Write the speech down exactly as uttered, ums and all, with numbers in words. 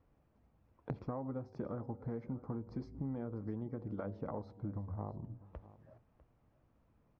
Ich glaube, dass die europäischen Polizisten mehr oder weniger die gleiche Ausbildung haben.